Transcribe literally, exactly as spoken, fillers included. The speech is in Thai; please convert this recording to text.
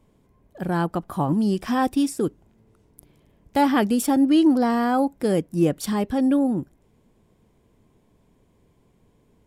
ราวกับของมีค่าที่สุดแต่หากดิฉันวิ่งแล้วเกิดเหยียบชายผ้านุ่ง